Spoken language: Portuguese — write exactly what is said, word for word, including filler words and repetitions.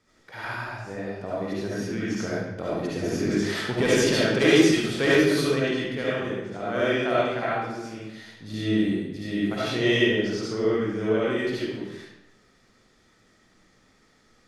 Cara, é, talvez tenha sido isso, cara. Talvez tenha sido isso. Porque assim, tinha três, tipo, três pessoas da equipe que eram negros. A maioria estava em cargos, assim, de, de faxineiros, essas coisas. Eu olhei, tipo...